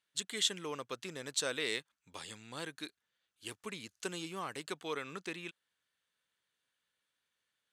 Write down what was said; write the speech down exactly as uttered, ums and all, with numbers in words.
Education லோனை பத்தி நினைச்சாலே பயமா இருக்கு. எப்படி இத்தனையையும் அடைக்க போறேன்னு தெரியல.